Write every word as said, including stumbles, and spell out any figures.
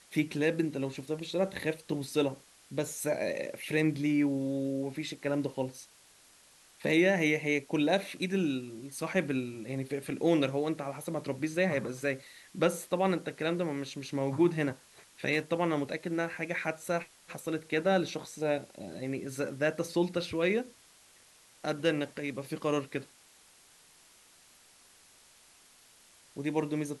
في كلاب انت لو شفتها في الشارع تخاف تبص لها، بس فريندلي ومفيش الكلام ده خالص. فهي هي هي كلها في ايد الصاحب ال... يعني في, في الاونر، هو انت على حسب هتربيه ازاي هيبقى اه. ازاي. بس طبعا انت الكلام ده مش مش موجود هنا. فهي طبعا انا متاكد انها حاجه حادثه حصلت كده لشخص آه، يعني ذ- ذات السلطه شويه، ادى ان يبقى في قرار كده. ودي برضو ميزه